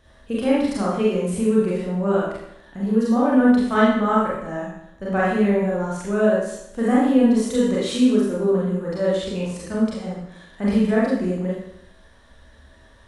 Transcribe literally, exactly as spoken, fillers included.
He came to tell Higgins he would give him work, and he was more annoyed to find Margaret there than by hearing her last words, for then he understood that she was the woman who had urged Higgins to come to him, and he dreaded the admission